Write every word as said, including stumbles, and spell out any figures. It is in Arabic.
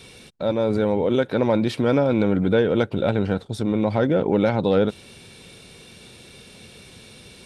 انا زي ما بقول لك، انا ما عنديش مانع ان من البدايه يقول لك من الاهلي مش هيتخصم منه حاجه واللائحه اتغيرت.